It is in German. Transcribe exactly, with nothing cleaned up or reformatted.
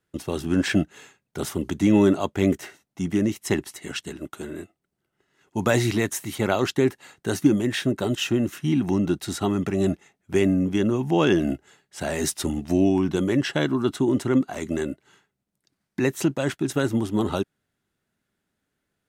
uns was wünschen, das von Bedingungen abhängt, die wir nicht selbst herstellen können. Wobei sich letztlich herausstellt, dass wir Menschen ganz schön viel Wunder zusammenbringen, wenn wir nur wollen, sei es zum Wohl der Menschheit oder zu unserem eigenen. Blätzel beispielsweise muss man halt